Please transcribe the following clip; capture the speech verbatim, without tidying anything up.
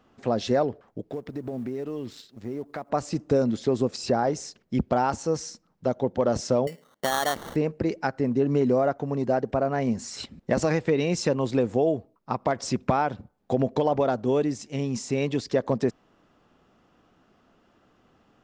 flagelo, o Corpo de Bombeiros veio capacitando seus oficiais e praças da corporação para sempre atender melhor a comunidade paranaense. Essa referência nos levou a participar como colaboradores em incêndios que aconteceram